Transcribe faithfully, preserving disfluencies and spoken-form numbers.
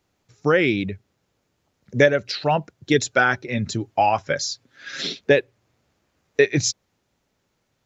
afraid that if Trump gets back into office, that it's